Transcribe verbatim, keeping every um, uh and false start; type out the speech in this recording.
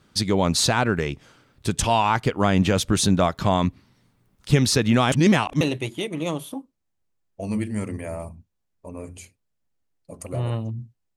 ago on Saturday to talk at ryan jesperson dot com. Kim said, you know, I've Belli peki biliyor musun? Onu bilmiyorum ya. Onu hiç hatırlamadım. Hmm.